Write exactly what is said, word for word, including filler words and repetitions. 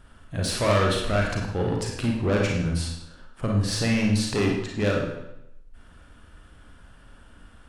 as far as practical, to keep regiments from the same state together.